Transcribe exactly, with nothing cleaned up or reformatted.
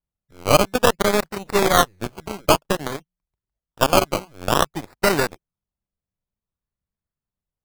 లోతుగా ప్రవర్తించే ఆ విజిటింగ్ డాక్టర్ని కలవడం నాకు ఇష్టం లేదు.